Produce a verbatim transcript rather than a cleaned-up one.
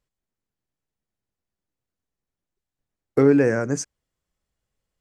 Öyle ya. Ne